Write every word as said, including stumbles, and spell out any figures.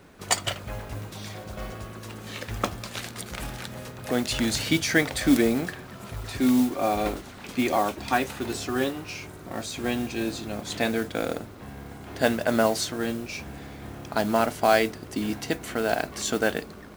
Going to use heat shrink tubing to uh, be our pipe for the syringe. Our syringe is, you know, standard uh, ten milliliter syringe. I modified the tip for that so that it